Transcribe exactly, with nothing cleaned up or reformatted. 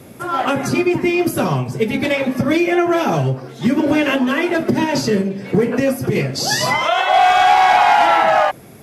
of T V theme songs. If you can name three in a row, you will win a night of passion with this bitch.